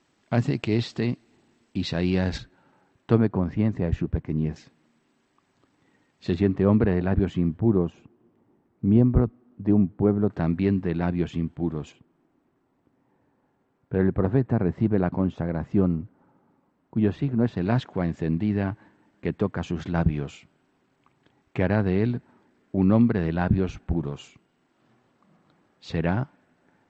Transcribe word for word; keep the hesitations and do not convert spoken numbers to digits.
hace que este Isaías tome conciencia de su pequeñez. Se siente hombre de labios impuros, miembro de un pueblo también de labios impuros. Pero el profeta recibe la consagración, cuyo signo es el ascua encendida que toca sus labios, que hará de él un hombre de labios puros. Será